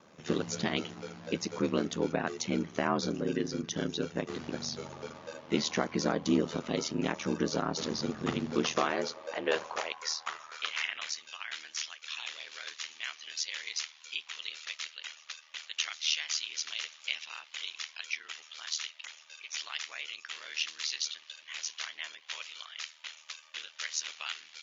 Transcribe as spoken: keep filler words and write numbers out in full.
fill its tank, it's equivalent to about ten thousand litres in terms of effectiveness. This truck is ideal for facing natural disasters including bushfires and earthquakes. It handles environments like highway roads and mountainous areas equally effectively. The truck's chassis is made of F R P, a durable plastic. It's lightweight and corrosion resistant and has a dynamic body line. With a press of a button,